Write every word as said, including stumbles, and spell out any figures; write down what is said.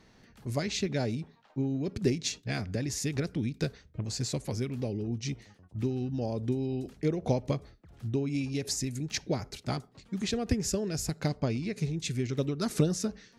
vai chegar aí o update, né, a D L C gratuita, para você só fazer o download do modo Eurocopa do I E F C vinte e quatro, tá? E o que chama atenção nessa capa aí é que a gente vê o jogador da França